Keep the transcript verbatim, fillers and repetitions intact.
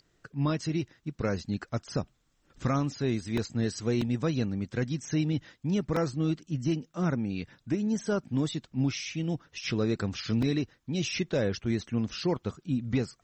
к матери и праздник отца. Франция, известная своими военными традициями, не празднует и День армии, да и не соотносит мужчину с человеком в шинели, не считая, что если он в шортах и без